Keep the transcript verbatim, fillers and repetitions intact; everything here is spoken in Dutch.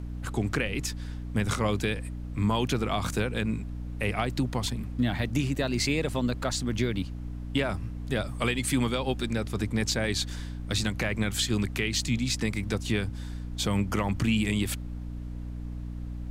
concreet. Met een grote motor erachter en A I-toepassing. Ja, het digitaliseren van de customer journey. Ja, ja, alleen ik viel me wel op, inderdaad, wat ik net zei, is als je dan kijkt naar de verschillende case studies, denk ik dat je zo'n Grand Prix en je